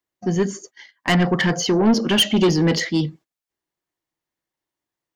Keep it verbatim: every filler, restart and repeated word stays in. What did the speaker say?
besitzt eine Rotations- oder Spiegelsymmetrie.